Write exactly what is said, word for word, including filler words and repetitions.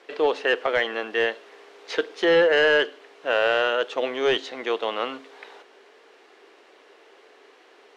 또 세파가 있는데 첫째 종류의 청교도는